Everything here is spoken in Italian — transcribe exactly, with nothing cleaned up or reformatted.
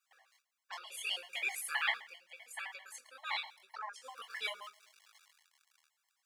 Ma mi sembra interessante, interessante, ma secondo me il prossimo problema